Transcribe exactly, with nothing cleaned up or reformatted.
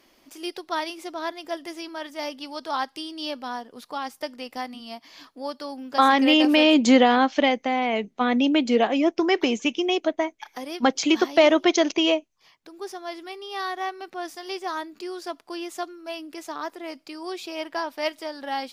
मछली तो पानी से बाहर निकलते से ही मर जाएगी, वो तो आती ही नहीं है बाहर, उसको आज तक देखा नहीं है। वो तो उनका सीक्रेट पानी अफेयर। में जिराफ रहता है, पानी में जिराफ, यह तुम्हें बेसिक ही नहीं पता है। अरे मछली तो भाई, पैरों पे चलती है। तुमको समझ में नहीं आ रहा है, मैं पर्सनली जानती हूँ सबको, ये सब मैं इनके साथ रहती हूँ, शेर का अफेयर चल रहा है